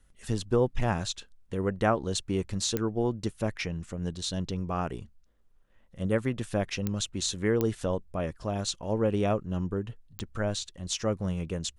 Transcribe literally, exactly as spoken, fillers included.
If his bill passed, there would doubtless be a considerable defection from the dissenting body, and every defection must be severely felt by a class already outnumbered, depressed, and struggling against